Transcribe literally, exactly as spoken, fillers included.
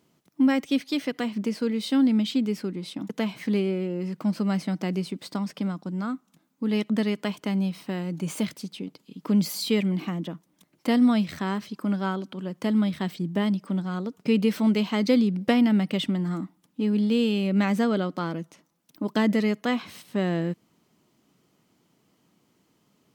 ومن بعد كيف كيف يطيح في دي سوليوشن اللي ماشي دي سوليوشن، يطيح في لي كونسوماسيون تاع دي سبستانس كيما قلنا، ولا يقدر يطيح تاني في دي سيرتيتود، يكون سير من حاجه تالما يخاف يكون غلط، ولا تالما يخاف يبان يكون غلط، كي يديفوندي حاجه اللي باينه ما كاش منها، يولي معزه ولو طارت، وقادر يطيح في